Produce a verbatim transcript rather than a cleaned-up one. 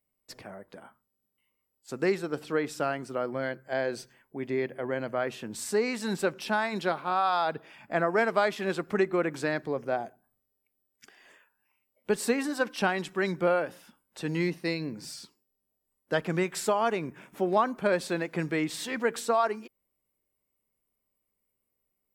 character. So these are the three sayings that I learnt as we did a renovation. Seasons of change are hard, and a renovation is a pretty good example of that. But seasons of change bring birth to new things. They can be exciting. For one person, it can be super exciting.